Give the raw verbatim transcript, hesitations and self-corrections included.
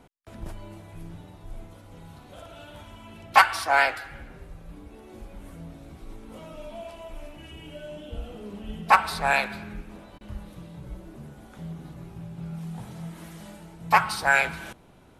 Backside. Backside. Backside.